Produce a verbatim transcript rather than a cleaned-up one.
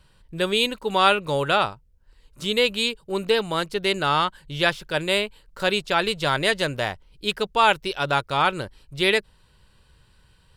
नवीन कुमार गौड़ा, जि'नें गी उं'दे मंच दे नांऽ यश कन्नै खरी चाल्ली जानेआ जंदा ऐ, इक भारती अदाकार न जेह्‌ड़े